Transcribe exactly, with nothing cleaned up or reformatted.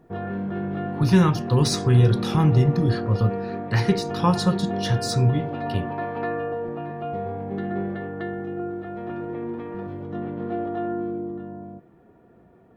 Хүлээн авалт дуусах үеэр тоон дэндүү их болоод дахиж тооцоолж чадсангүй гэв.